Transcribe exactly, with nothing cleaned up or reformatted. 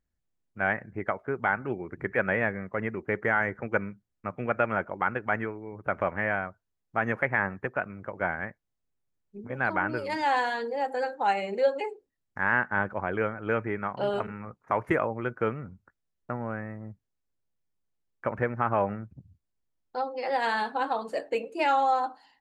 Đấy thì cậu cứ bán đủ cái tiền đấy là coi như đủ kê pi ai, không cần, nó không quan tâm là cậu bán được bao nhiêu sản phẩm hay là bao nhiêu khách hàng tiếp cận cậu cả ấy, miễn là Không, bán được. nghĩa là nghĩa là tôi đang hỏi lương ấy. À à cậu hỏi lương, lương thì nó cũng Ờ. tầm sáu triệu lương cứng, xong rồi cộng thêm hoa hồng. Không, nghĩa là hoa hồng sẽ tính theo